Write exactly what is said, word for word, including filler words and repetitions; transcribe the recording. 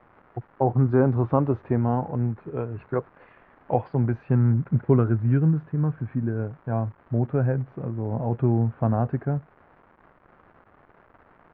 Auch ein sehr interessantes Thema und äh, ich glaube auch so ein bisschen ein polarisierendes Thema für viele, ja, Motorheads, also Autofanatiker.